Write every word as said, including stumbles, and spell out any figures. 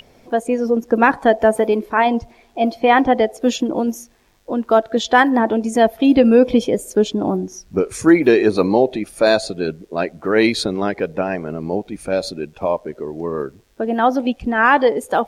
was Jesus uns gemacht hat, dass er den Feind entfernt hat, der zwischen uns und Gott gestanden hat und dieser Friede möglich ist zwischen uns. But Friede is a multifaceted, like grace and like a diamond, a multifaceted topic or word. Aber genauso wie Gnade ist auch